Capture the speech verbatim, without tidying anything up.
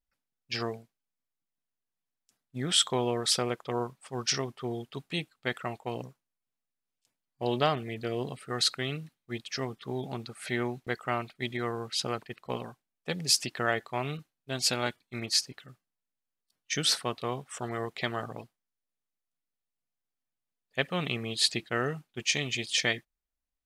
Draw. Use color selector for draw tool to pick background color. Hold down middle of your screen with draw tool on the fill background with your selected color. Tap the sticker icon, then select image sticker. Choose photo from your camera roll. Tap on image sticker to change its shape.